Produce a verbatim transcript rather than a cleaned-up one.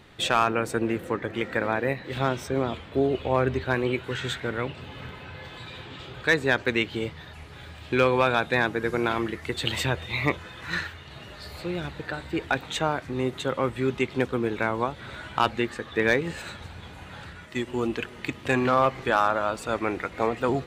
विशाल और Sandeep photo click करवा रहे हैं। यहाँ से मैं आपको और दिखाने की कोशिश कर रहा हूँ। कैसे यहाँ पे देखिए लोग बाग आते हैं, यहाँ पे देखो नाम लिख के चले जाते हैं। तो यहाँ पे काफ़ी अच्छा नेचर और व्यू देखने को मिल रहा होगा, आप देख सकते हैं गाइस। देखो अंदर कितना प्यारा सा बन रखा, मतलब